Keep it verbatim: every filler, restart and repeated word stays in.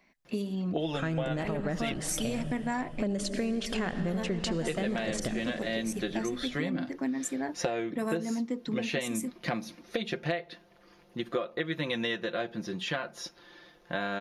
Y sí, es verdad. When the strange cat ventured to ascend the step, and digital streamer. So this machine comes feature packed. You've got everything in there that opens and shuts. Uh,